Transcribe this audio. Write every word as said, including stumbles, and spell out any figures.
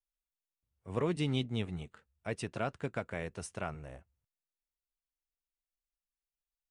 Вроде не дневник, а тетрадка какая-то странная.